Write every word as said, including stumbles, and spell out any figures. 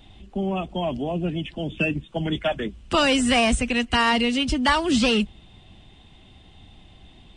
Com a, com a voz a gente consegue se comunicar bem. Pois é, secretário, a gente dá um jeito.